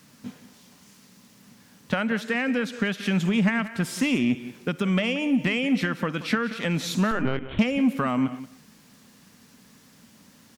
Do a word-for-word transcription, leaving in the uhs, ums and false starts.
To understand this, Christians, we have to see that the main danger for the church in Smyrna came from